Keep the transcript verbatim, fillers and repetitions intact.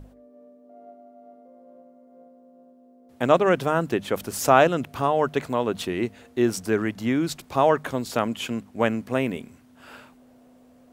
Another advantage of the silent power technology is the reduced power consumption when planing.